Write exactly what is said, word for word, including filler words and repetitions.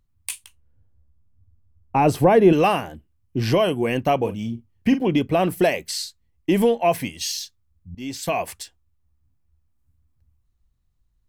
As Friday land, joy go enter body. People dey plan flex. Even office dey soft.